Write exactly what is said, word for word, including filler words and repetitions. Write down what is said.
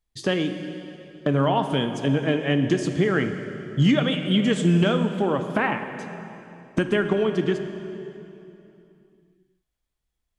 State and their offense and, and, and disappearing, you I mean, you just know for a fact that they're going to just